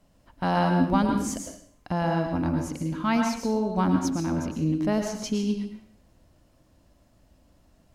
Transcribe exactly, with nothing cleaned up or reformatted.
Um, once uh, when I was in high school, once when I was at university.